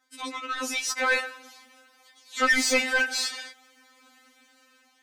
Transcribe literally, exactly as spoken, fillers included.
Získali tři secrets.